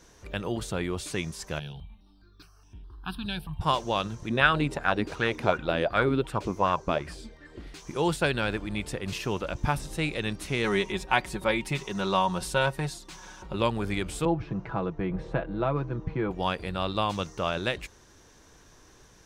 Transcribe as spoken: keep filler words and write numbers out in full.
and also your scene scale. As we know from part one, we now need to add a clear coat layer over the top of our base. We also know that we need to ensure that opacity and interior is activated in the llama surface, along with the absorption colour being set lower than pure white in our llama dielectric.